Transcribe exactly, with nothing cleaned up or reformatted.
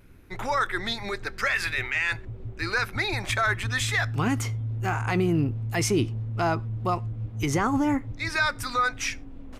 Quark are meeting with the president, man. They left me in charge of the ship. What? Uh, I mean, I see. Uh, well, is Al there? He's out to lunch.